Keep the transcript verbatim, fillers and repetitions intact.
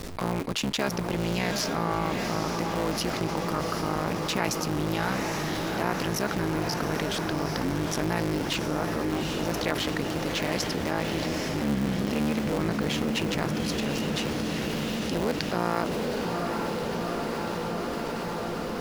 Очень часто применяется такую технику, как части меня. Да, транзактный анализ говорит, что там эмоциональный человек, застрявшие какие-то части, да, или внутренний ребенок еще очень часто сейчас звучит. И вот